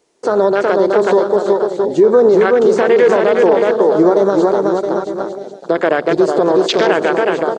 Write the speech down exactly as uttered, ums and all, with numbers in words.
さの中でこそ十分に発揮されるのだと言われました。だからキリストの力が